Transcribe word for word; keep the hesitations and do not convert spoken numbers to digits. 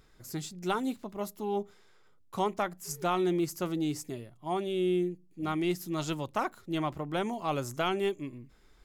W sensie dla nich po prostu kontakt zdalny miejscowy nie istnieje. Oni na miejscu na żywo tak, nie ma problemu, ale zdalnie mm.